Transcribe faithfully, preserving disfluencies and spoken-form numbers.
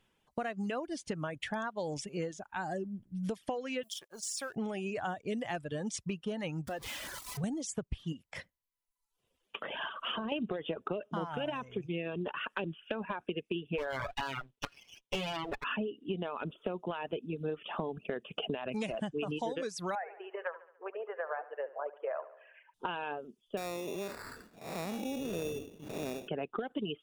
What I've noticed in my travels is uh, the foliage is certainly uh, in evidence beginning, but when is the peak? Hi, Bridget. Good, well, Hi. Good afternoon. I'm so happy to be here. Um, and I, you know, I'm so glad that you moved home here to Connecticut. We needed home a, is right. We needed a, we needed a resident like you. Um, so, again, I grew up in East